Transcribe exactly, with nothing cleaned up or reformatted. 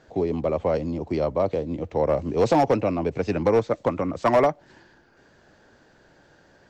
ko e mbala fa en ni ko yaba ka ni o tora o sango konton na be president baro konton na sangola